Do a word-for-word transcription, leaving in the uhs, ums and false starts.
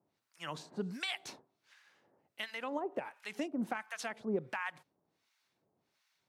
you know, submit. And they don't like that. They think, in fact, that's actually a bad thing.